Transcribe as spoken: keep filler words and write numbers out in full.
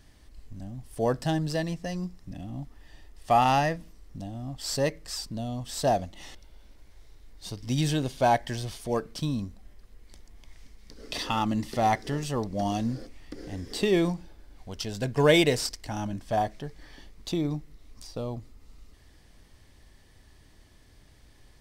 No. Four times anything? No. Five? No. Six? No. Seven. So these are the factors of fourteen. Common factors are one and two, which is the greatest common factor, two. So